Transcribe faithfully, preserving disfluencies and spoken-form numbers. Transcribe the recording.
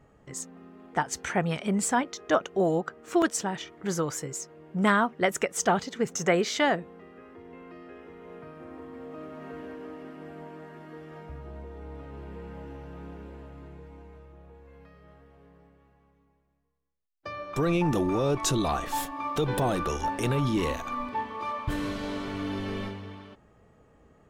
That's premierinsight.org forward slash resources. Now let's get started with today's show. Bringing the Word to life, the Bible in a year.